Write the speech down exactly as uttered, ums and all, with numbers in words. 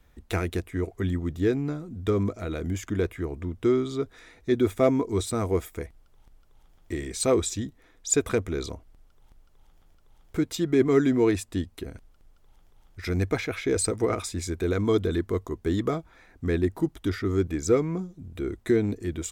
Caricatures hollywoodiennes d'hommes à la musculature douteuse et de femmes aux seins refaits. Et ça aussi, c'est très plaisant. Petit bémol humoristique. Je n'ai pas cherché à savoir si c'était la mode à l'époque aux Pays-Bas, mais les coupes de cheveux des hommes, de Keun et de